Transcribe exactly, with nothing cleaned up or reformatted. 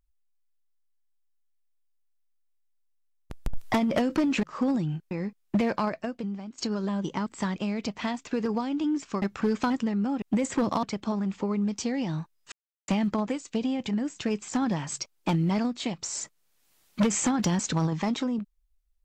An open cooling air. There are open vents to allow the outside air to pass through the windings for a proof idler motor. This will alter pull-in forward material. For example, this video demonstrates sawdust and metal chips. The sawdust will eventually